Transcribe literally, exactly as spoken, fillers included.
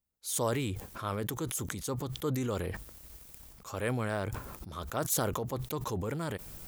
Sorry, हांवें तुका चुकीचो पत्तो दिलो रे. खरें म्हळ्यार म्हाकाच सारको पत्तो खबर ना रे.